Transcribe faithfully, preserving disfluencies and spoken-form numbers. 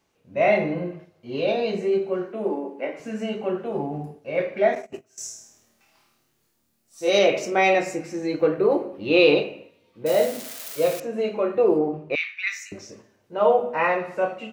then a is equal to x is equal to a plus six. Say x minus six is equal to a, then x is equal to a plus six. Now I am substituting